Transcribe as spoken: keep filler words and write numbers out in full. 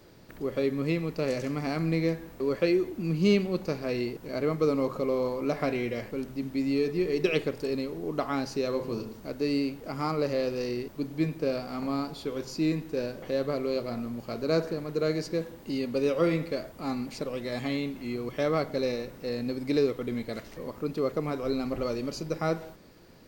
waxay muhiim u tahay arrimaha amniga waxay muhiim u tahay arrimo badan oo kale la xiriira fal dambiyeedyo ay dhici karto inay u dhacaan siyaabo fudud haday ahaan laheeday gudbinta ama socodsiinta waxyaabaha loo yaqaan mukhadaraadka ama daraagiska iyo badeecooyinka aan sharciga ahayn iyo waxyaabaha kale ee nabadgelyada ku dhimi kara runtii waa ka mahad celinaa mar labaad iyo mar saddexaad